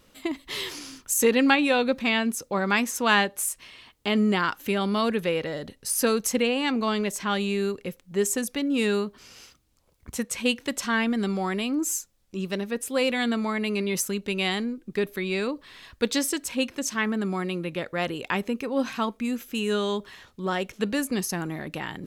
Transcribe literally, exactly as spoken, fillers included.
sit in my yoga pants or my sweats and not feel motivated. So today I'm going to tell you, if this has been you, to take the time in the mornings, even if it's later in the morning and you're sleeping in, good for you, but just to take the time in the morning to get ready. I think it will help you feel like the business owner again.